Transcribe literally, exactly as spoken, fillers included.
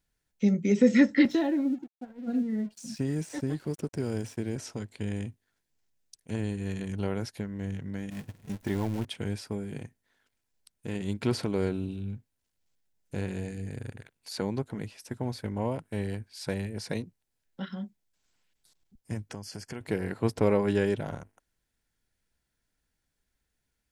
que empieces a escuchar música de One Direction. Sí, sí, justo te iba a decir eso, que eh, la verdad es que me, me intrigó mucho eso de, eh, incluso lo del eh, segundo que me dijiste, ¿cómo se llamaba? Eh, Sa- Zayn. Ajá. Entonces creo que justo ahora voy a ir a,